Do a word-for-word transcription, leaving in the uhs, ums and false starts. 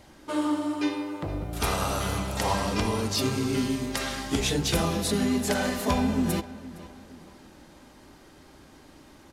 繁花落尽，一身憔悴在风里。